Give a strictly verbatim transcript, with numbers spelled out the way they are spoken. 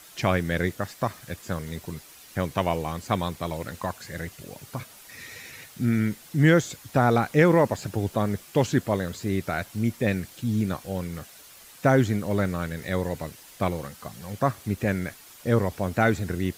Chimericasta, että se on niin kuin, he on tavallaan saman talouden kaksi eri puolta. Myös täällä Euroopassa puhutaan nyt tosi paljon siitä, että miten Kiina on täysin olennainen Euroopan talouden kannalta, miten Eurooppa on täysin